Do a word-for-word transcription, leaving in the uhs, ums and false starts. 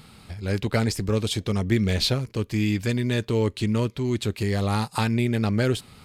Δηλαδή του κάνει την πρόταση το να μπει μέσα, το ότι δεν είναι το κοινό του, it's okay, αλλά αν είναι ένα μέρος